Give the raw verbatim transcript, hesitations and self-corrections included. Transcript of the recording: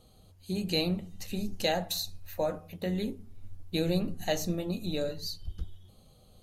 He gained three caps for Italy during as many years.